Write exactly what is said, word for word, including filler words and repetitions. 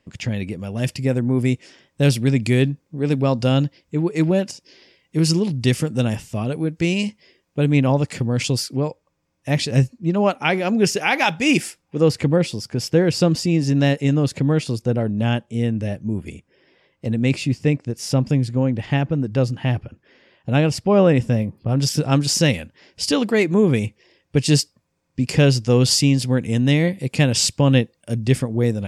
trying to get my life together movie. That was really good, really well done. It it went, it was a little different than I thought it would be, but I mean, all the commercials, well, actually, I, you know what? I, I'm going to say I got beef with those commercials because there are some scenes in that in those commercials that are not in that movie. And it makes you think that something's going to happen that doesn't happen. And I don't got to spoil anything, but I'm just I'm just saying. Still a great movie, but just because those scenes weren't in there, it kind of spun it a different way than